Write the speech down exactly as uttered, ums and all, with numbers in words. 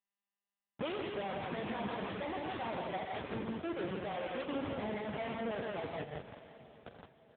These drugs may have systemic side effects, including diabetes and cancer.